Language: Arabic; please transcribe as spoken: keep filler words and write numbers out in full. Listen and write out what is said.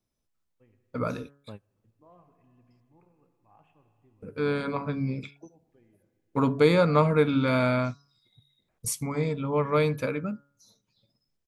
عيب عليك. طيب، النهر اللي بيمر بعشر دول آه، نهر النيل. أوروبية. أوروبية. نهر ال اسمه إيه اللي هو الراين تقريبا.